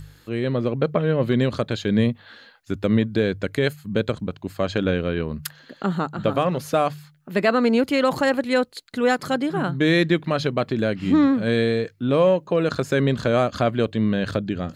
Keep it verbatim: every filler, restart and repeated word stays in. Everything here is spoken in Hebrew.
אז הרבה פעמים מבינים אחד את השני, זה תמיד תקף, בטח בתקופה של ההיריון. דבר נוסף, וגם המיניות היא לא חייבת להיות תלוית חדירה. בדיוק מה שבאתי להגיד. לא כל יחסי מין חייב להיות עם חדירה.